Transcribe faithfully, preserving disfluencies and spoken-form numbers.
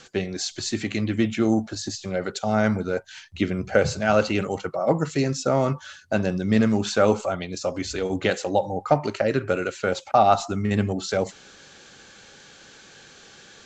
being this specific individual persisting over time with a given personality and autobiography and so on. And then the minimal self, I mean, this obviously all gets a lot more complicated, but at a first pass, the minimal self